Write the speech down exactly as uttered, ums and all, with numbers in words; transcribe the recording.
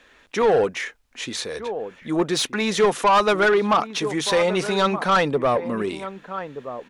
"George," she said, "you will displease your father very much if you say anything unkind about Marie.